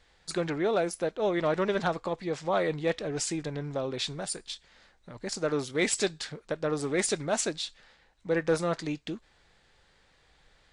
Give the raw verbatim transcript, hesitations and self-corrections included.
is going to realize that, oh, you know, I don't even have a copy of Y, and yet I received an invalidation message. Okay, so that was wasted. That that was a wasted message, but it does not lead to